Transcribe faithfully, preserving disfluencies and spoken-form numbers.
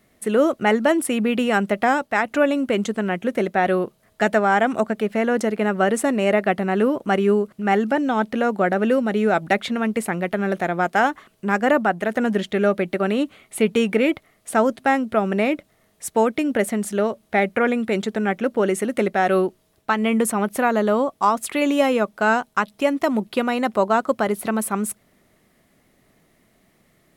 పోలీసులు Melbourne CBD అంతటా patrolling పెంచుతున్నట్లు తెలిపారు. గత వారం ఒక కెఫేలో జరిగిన వరుస నేర ఘటనలు మరియు మెల్బర్న్ నార్త్లో గొడవలు మరియు అబ్డక్షన్ వంటి సంఘటనల తర్వాత నగర భద్రతను దృష్టిలో పెట్టుకుని city grid, south bank ప్రామెనేడ్, sporting ప్రెసెన్స్లో patrolling పెంచుతున్నట్లు పోలీసులు తెలిపారు. పన్నెండు సంవత్సరాలలో ఆస్ట్రేలియా యొక్క అత్యంత ముఖ్యమైన పొగాకు పరిశ్రమ సంస్థ